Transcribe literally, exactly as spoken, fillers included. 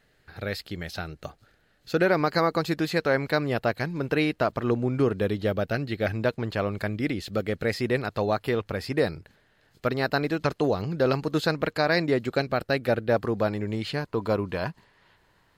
Reski Mesanto. Saudara, Mahkamah Konstitusi atau M K menyatakan menteri tak perlu mundur dari jabatan jika hendak mencalonkan diri sebagai presiden atau wakil presiden. Pernyataan itu tertuang dalam putusan perkara yang diajukan Partai Garda Perubahan Indonesia atau Garuda